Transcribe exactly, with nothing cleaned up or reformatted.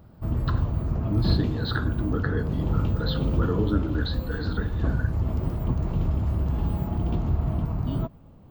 Insegna scrittura creativa presso numerose università israeliane.